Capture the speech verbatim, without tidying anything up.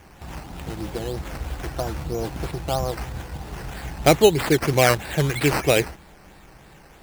Maybe getting besides the chicken salad. I brought the stick to my display.